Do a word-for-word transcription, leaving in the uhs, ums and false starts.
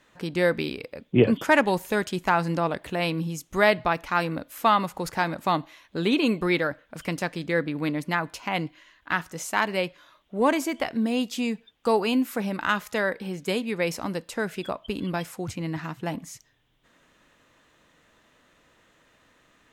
Derby, yes. Incredible thirty thousand dollars claim. He's bred by Calumet Farm. Of course, Calumet Farm, leading breeder of Kentucky Derby winners, now ten after Saturday. What is it that made you go in for him after his debut race on the turf? He got beaten by fourteen and a half lengths.